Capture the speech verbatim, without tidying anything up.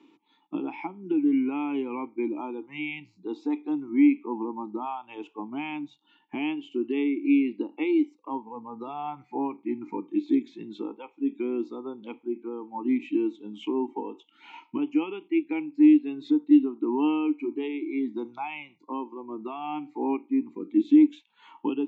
Alhamdulillah Rabbil Alameen. The second week of Ramadan has commenced. Hence today is the eighth of Ramadan fourteen forty-six in South Africa, Southern Africa, Mauritius and so forth. Majority countries and cities of the world, today is the ninth of Ramadan fourteen forty-six.